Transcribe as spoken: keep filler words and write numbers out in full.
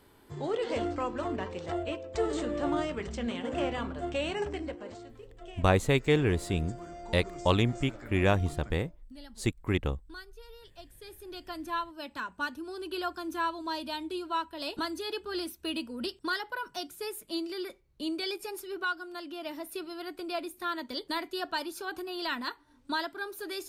ഒരു health problem ഉണ്ടാക്കില്ല. ഏറ്റവും ശുദ്ധമായ വെളിച്ചെണ്ണയാണ് കേരാമൃത്. കേരളത്തിന്റെ പരിശുദ്ധി. বাইচাইকেল ৰেচিং এক অলিম্পিক ক্ৰীড়া হিচাপে স্বীকৃত. മഞ്ചേരിയിൽ എക്സൈസിന്റെ കഞ്ചാവ് വേട്ട. പതിമൂന്ന് കിലോ കഞ്ചാവുമായി രണ്ട് യുവാക്കളെ മഞ്ചേരി പോലീസ് പിടികൂടി. മലപ്പുറം എക്സൈസ് ഇന്റലിജൻസ് വിഭാഗം നൽകിയ രഹസ്യ വിവരത്തിന്റെ അടിസ്ഥാനത്തിൽ നടത്തിയ പരിശോധനയിലാണ് മലപ്പുറം സ്വദേശി